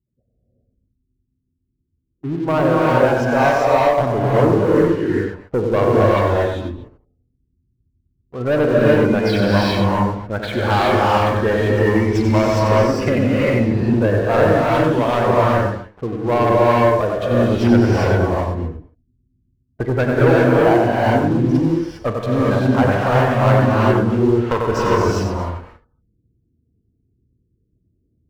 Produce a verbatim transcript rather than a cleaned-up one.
We might have passed outside on the road here, but about well, that is the next one, next few hours, days, months, we can't end that. I'm trying to love like Jesus has done. Because I know that means of doing that. I try to find my new purposes.